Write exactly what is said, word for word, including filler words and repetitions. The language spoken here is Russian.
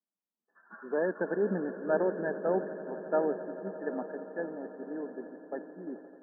За это время международное сообщество стало свидетелем окончания периода деспотии